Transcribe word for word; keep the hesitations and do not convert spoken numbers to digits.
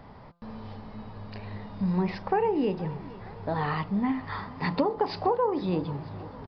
Мы скоро едем? Ладно, надолго скоро уедем?